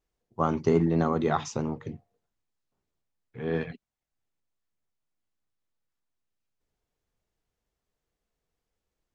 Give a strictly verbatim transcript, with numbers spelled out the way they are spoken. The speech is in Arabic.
وهنتقل لنوادي احسن وكده. آه،